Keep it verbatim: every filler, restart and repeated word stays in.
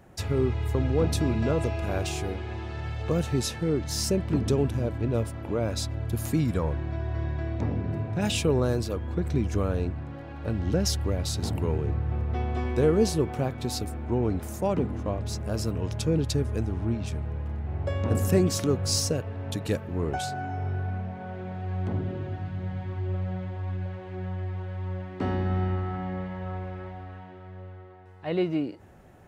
her from one to another pasture, but his herd simply don't have enough grass to feed on. Pasture lands are quickly drying and less grass is growing. There is no practice of growing fodder crops as an alternative in the region, and things look set to get worse. अहिले